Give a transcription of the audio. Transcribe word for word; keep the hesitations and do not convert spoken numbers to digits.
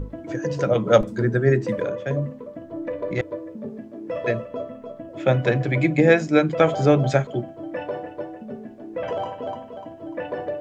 في حته الابجريدابيلتي بقى، فاهم يعني؟ فانت انت بتجيب جهاز لا انت تعرف تزود مساحته